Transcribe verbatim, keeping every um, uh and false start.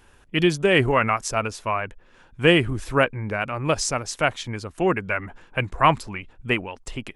It is they who are not satisfied, they who threaten that unless satisfaction is afforded them, and promptly, they will take it.